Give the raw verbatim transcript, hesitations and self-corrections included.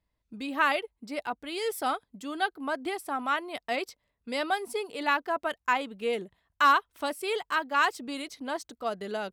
बिहाड़ि, जे अप्रिलसँ जूनक मध्य सामान्य अछि, मेमनसिंह इलाका पर आबि गेल आ फसिल आ गाछ बिरिछ नष्ट कऽ देलक।